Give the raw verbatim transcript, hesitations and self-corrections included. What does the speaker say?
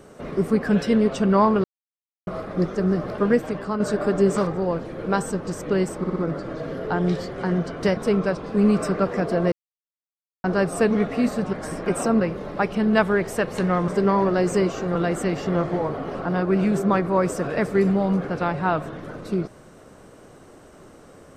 If we continue to normalize with the horrific consequences of war, massive displacement and and death, thing that we need to look at it. And I've said repeatedly, it's something I can never accept the norm, the normalization, normalization of war. And I will use my voice at every moment that I have to